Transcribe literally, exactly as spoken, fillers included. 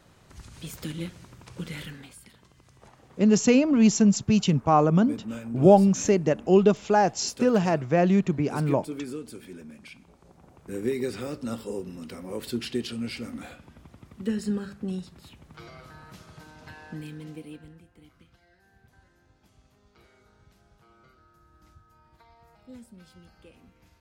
In the same recent speech in Parliament, Wong said that older flats still had value to be unlocked. Der Weg ist hart nach oben und am Aufzug steht schon eine Schlange. Das macht nichts. Nehmen wir eben die Treppe. Lass mich mitgehen.